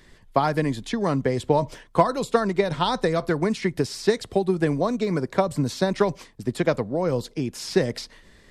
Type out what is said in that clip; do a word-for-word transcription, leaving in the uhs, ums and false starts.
Five innings of two-run baseball. Cardinals starting to get hot. They upped their win streak to six, pulled within one game of the Cubs in the Central as they took out the Royals eight six.